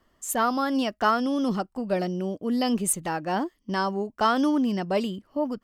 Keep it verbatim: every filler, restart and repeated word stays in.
ಸಾಮಾನ್ಯ ಕಾನೂನು ಹಕ್ಕುಗಳನ್ನು ಉಲ್ಲಂಘಿಸಿದಾಗ ನಾವು ಕಾನೂನಿನ ಬಳಿ ಹೋಗುತ್ತೇವೆ.